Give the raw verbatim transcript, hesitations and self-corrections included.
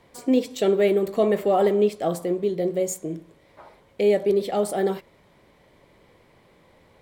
Nicht John Wayne und komme vor allem nicht aus dem wilden Westen. Eher bin ich aus einer